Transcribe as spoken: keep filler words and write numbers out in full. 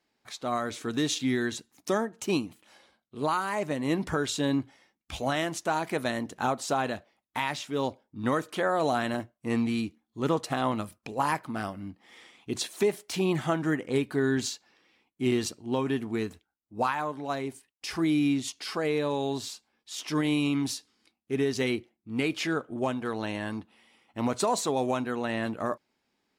Stars for this year's thirteenth live and in-person Plan Stock event outside of Asheville, North Carolina in the little town of Black Mountain. It's fifteen hundred acres, is loaded with wildlife, trees, trails, streams. It is a nature wonderland. And what's also a wonderland are